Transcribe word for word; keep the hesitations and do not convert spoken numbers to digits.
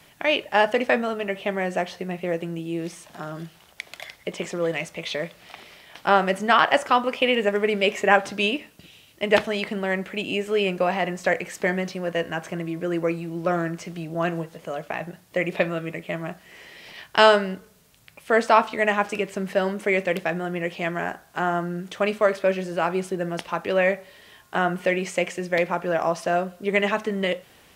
Alright, a thirty-five millimeter camera is actually my favorite thing to use. Um, it takes a really nice picture. Um, it's not as complicated as everybody makes it out to be, and definitely you can learn pretty easily and go ahead and start experimenting with it, and that's going to be really where you learn to be one with the thirty-five millimeter camera. Um, first off, you're going to have to get some film for your thirty-five millimeter camera. Um, twenty-four exposures is obviously the most popular. Um, thirty-six is very popular also. You're going to have to